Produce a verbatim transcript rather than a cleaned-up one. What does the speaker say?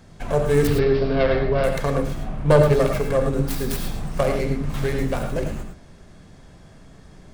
Obviously, it's an area where kind of multilateral governance is failing really badly.